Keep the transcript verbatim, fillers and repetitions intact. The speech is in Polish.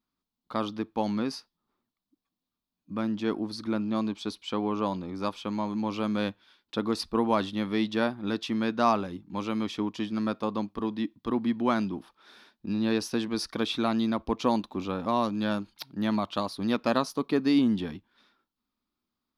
każdy pomysł będzie uwzględniony przez przełożonych. Zawsze ma, możemy czegoś spróbować, nie wyjdzie, lecimy dalej. Możemy się uczyć metodą prób i błędów. Nie jesteśmy skreślani na początku, że o nie, nie ma czasu. Nie teraz, to kiedy indziej.